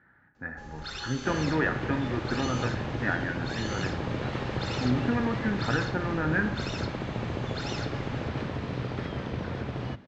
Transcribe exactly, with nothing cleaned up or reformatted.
네, 뭐 장점도 약점도 드러난다는 수준이 아니었나 생각을 했습니다. 우승을 놓친 바르셀로나는